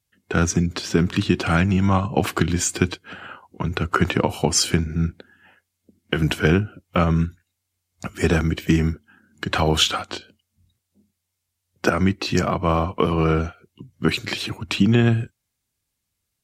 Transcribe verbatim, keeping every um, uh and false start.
Da sind sämtliche Teilnehmer aufgelistet und da könnt ihr auch rausfinden, eventuell, ähm, wer da mit wem getauscht hat. Damit ihr aber eure wöchentliche Routine